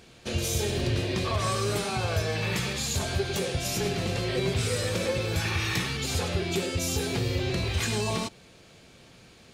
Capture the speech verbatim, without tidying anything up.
Suffragette singing.